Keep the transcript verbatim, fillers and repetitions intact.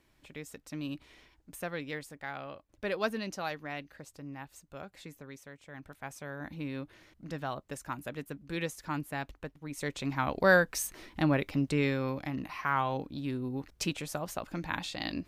introduced it to me several years ago. But it wasn't until I read Kristin Neff's book. She's the researcher and professor who developed this concept. It's a Buddhist concept, but researching how it works and what it can do and how you teach yourself self-compassion